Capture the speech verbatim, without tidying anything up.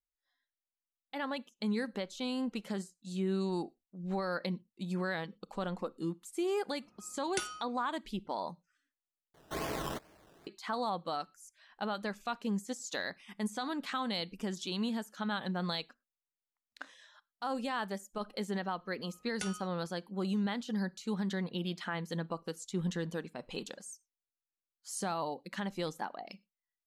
And I'm like, and you're bitching because you were an you were a quote unquote oopsie? Like, so is a lot of people. Tell all books about their fucking sister. And someone counted, because Jamie has come out and been like, oh yeah, this book isn't about Britney Spears. And someone was like, well, you mention her two hundred eighty times in a book that's two hundred thirty-five pages. So it kind of feels that way.